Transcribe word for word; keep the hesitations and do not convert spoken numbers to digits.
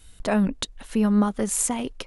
Don't, for your mother's sake.